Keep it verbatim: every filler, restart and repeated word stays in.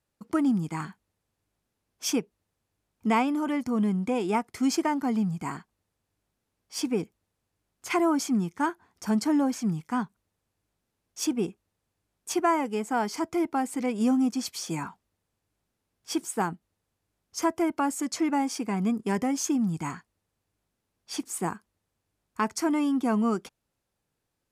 육 분입니다. 십. 나인홀을 도는데 약 두 시간 걸립니다. 십일. 차로 오십니까? 전철로 오십니까? 십이. 치바역에서 셔틀버스를 이용해 주십시오. 십삼. 셔틀버스 출발 시간은 여덟 시입니다. 십사. 악천후인 경우